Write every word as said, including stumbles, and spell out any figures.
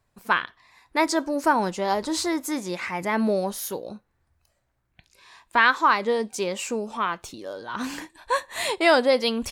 法。那这部分我觉得就是自己还在摸索，反正后来就是结束话题了啦因为我就已经